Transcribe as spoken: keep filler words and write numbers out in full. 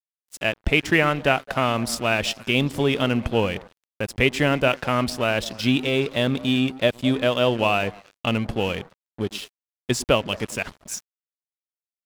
It's at patreon.com slash gamefully unemployed. That's patreon.com slash G A M E F U L L Y unemployed, which is spelled like it sounds.